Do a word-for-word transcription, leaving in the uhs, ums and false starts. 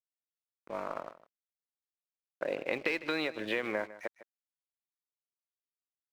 ما... انت ايه الدنيا في الجيم يعني؟